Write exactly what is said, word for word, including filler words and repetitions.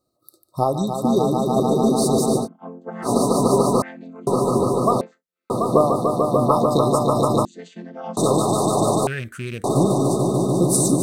How do you create a belief system? Well, my case, and creative.